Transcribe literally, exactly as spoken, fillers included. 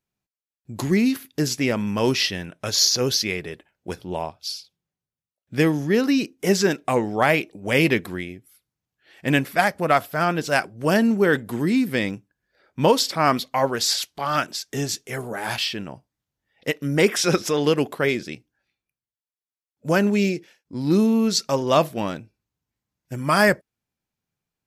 Grief is the emotion associated with loss. There really isn't a right way to grieve. And in fact, what I found is that when we're grieving, most times our response is irrational. It makes us a little crazy. When we lose a loved one, in my